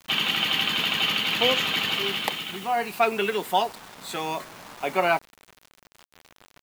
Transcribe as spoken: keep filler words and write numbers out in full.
We've already found a little fault, so I got to